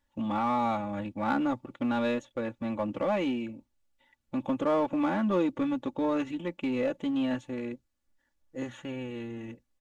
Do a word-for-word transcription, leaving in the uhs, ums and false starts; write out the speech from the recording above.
fumaba marihuana, porque una vez pues me encontró y me encontró fumando y pues me tocó decirle que ya tenía ese, ese,